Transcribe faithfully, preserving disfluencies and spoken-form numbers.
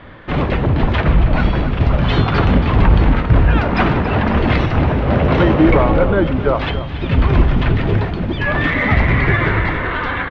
Maybe I'm not you,